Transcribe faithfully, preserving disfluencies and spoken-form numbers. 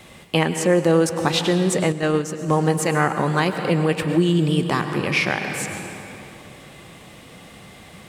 answer those questions and those moments in our own life in which we need that reassurance.